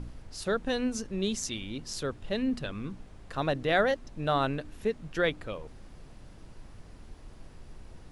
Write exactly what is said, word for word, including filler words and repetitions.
Serpens nisi serpentum comederit non fit Draco.